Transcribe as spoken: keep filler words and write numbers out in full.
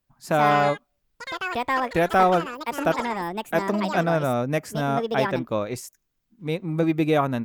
Sa tinatawag tinatawag at stat ano no, next na etong item ano ko no, is next may na item magbibigay ko is may mabibigay ako ng